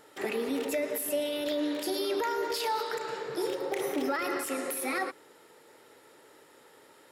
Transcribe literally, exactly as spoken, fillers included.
Придет серенький волчок и ухватится